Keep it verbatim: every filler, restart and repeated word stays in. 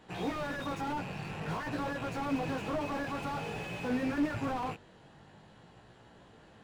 भुल गरेको छ, घात गरेको छ, मधेसद्रोह गरेको छ, त निन्दनीय कुरा हो।